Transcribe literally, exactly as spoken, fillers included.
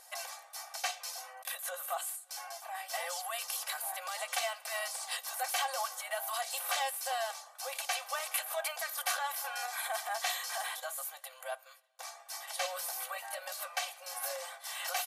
Bitte was? Ey, Wake, ich kann's dir mal erklären, Bitch. Du sagst Hallo und jeder so halt die Fresse. Wakey die Wake, vor den Tag zu treffen. Lass das mit dem Rappen. Yo, es ist Wake, der mir verbieten will.